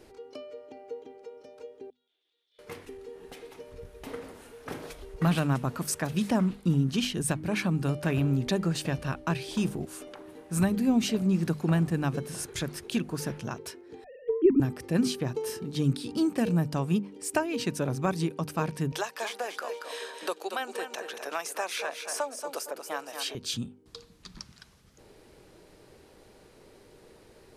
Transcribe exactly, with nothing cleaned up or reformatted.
Marzena Bakowska, witam i dziś zapraszam do tajemniczego świata archiwów. Znajdują się w nich dokumenty nawet sprzed kilkuset lat. Jednak ten świat dzięki internetowi staje się coraz bardziej otwarty dla każdego. Dokumenty, także te najstarsze, są udostępniane w sieci.